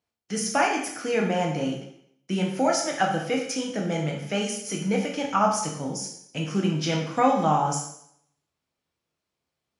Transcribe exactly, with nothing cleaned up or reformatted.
Despite its clear mandate, the enforcement of the fifteenth Amendment faced significant obstacles, including Jim Crow laws,